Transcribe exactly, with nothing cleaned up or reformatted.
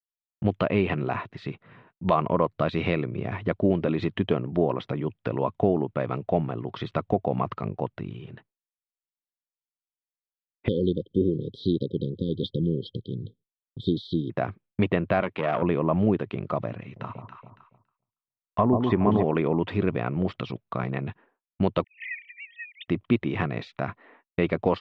Mutta ei hän lähtisi, vaan odottaisi Helmiä ja kuuntelisi tytön vuolosta juttelua koulupäivän kommelluksista koko matkan kotiin. He olivat puhuneet siitä kuten kaikesta muustakin, siis siitä, miten tärkeää oli olla muitakin kavereita. Aluksi Manu oli ollut hirveän mustasukkainen, mutta piti hänestä, eikä koskaan